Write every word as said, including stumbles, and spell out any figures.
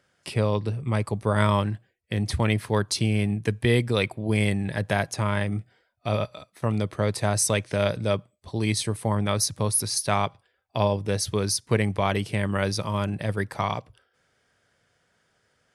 killed Michael Brown in twenty fourteen, the big like win at that time uh, from the protests, like the the police reform that was supposed to stop all of this, was putting body cameras on every cop.